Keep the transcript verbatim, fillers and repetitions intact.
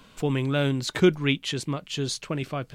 performing loans could reach as much as twenty-five